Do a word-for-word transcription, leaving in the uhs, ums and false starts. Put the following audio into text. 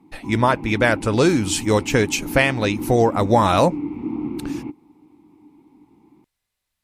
you might be about to lose your church family for a while.